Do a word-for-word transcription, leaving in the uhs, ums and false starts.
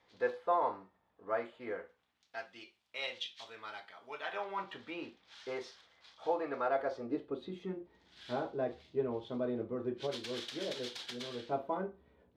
the thumb right here at the edge of the maraca. What I don't want to be is holding the maracas in this position, uh, like, you know, somebody in a birthday party goes, yeah, let's, you know, let's have fun.